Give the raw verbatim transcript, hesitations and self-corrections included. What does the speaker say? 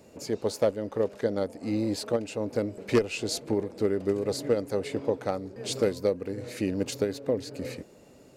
Postawią kropkę nad i i skończą ten pierwszy spór, który był, rozpętał się po Cannes, czy to jest dobry film, czy to jest polski film.